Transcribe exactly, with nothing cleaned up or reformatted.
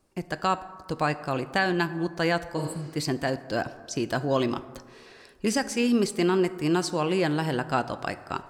että kaatopaikka oli täynnä, mutta jatkoi sen täyttöä siitä huolimatta. Lisäksi ihmisten annettiin asua liian lähellä kaatopaikkaa.